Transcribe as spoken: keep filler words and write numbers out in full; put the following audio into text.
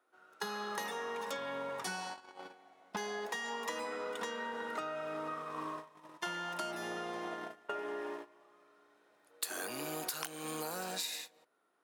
Dün tanış